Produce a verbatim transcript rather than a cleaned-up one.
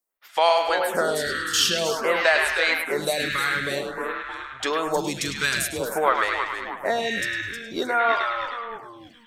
fall, winter, show in that space, in that environment, doing what we do best, performing. And, you know,